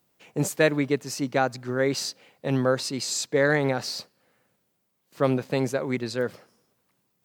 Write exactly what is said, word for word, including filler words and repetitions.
Instead, we get to see God's grace and mercy sparing us from the things that we deserve.